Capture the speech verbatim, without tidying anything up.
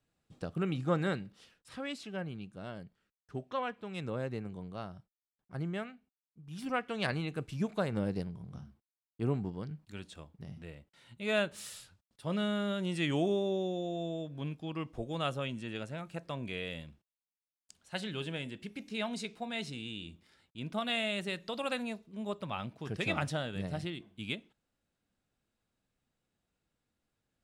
있다. 그럼 이거는 사회 시간이니까 교과 활동에 넣어야 되는 건가? 아니면 미술 활동이 아니니까 비교과에 넣어야 되는 건가? 이런 부분. 그렇죠. 네. 네. 그러니까 저는 이제 요 문구를 보고 나서 이제 제가 생각했던 게 사실 요즘에 이제 피피티 형식 포맷이 인터넷에 떠돌아다니는 것도 많고 그렇죠. 되게 많잖아요. 네. 사실 이게